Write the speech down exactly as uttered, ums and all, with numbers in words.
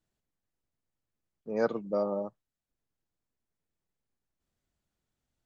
Mierda.